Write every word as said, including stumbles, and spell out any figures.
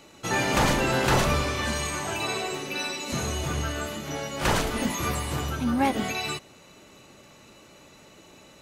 I'm ready.